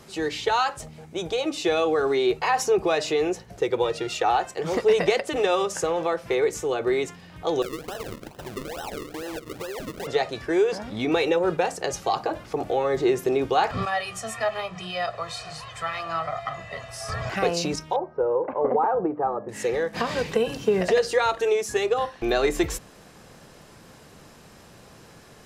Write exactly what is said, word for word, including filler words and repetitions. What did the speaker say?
It's Your Shot, the game show where we ask some questions, take a bunch of shots, and hopefully get to know some of our favorite celebrities a little bit better. Jackie Cruz, you might know her best as Flocka from Orange is the New Black. Maritza's got an idea, or she's drying out her armpits. Hi. But she's also a wildly talented singer. Oh, thank you. Just dropped a new single, Melly Six.